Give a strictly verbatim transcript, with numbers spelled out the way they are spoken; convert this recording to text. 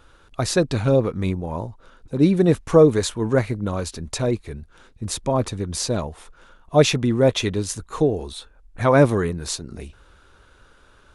I said to Herbert, meanwhile, that even if Provis were recognised and taken, in spite of himself, I should be wretched as the cause, however innocently.